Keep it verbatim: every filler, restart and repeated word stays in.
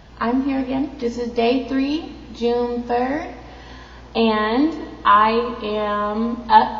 I'm here again. This is day three, June third, and I am up